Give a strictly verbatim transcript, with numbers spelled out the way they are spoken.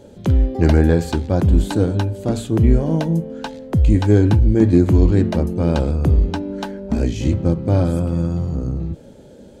Ne me laisse pas tout seul face aux lions qui veulent me dévorer, papa. Agis, papa.